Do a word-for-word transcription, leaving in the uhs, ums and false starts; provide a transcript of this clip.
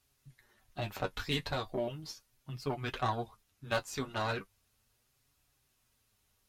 Ein Vertreter Roms und somit auch "national